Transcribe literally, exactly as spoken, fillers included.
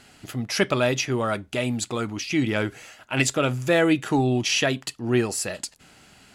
from Triple Edge, who are a Games Global studio, and it's got a very cool shaped reel set.